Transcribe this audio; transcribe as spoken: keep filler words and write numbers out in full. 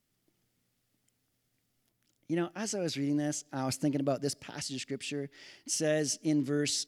You know, as I was reading this, I was thinking about this passage of Scripture. It says in verse